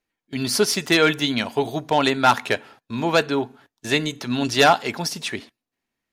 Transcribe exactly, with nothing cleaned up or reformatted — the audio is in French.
Une société holding regroupant les marques Movado, Zenith Mondia est constituée.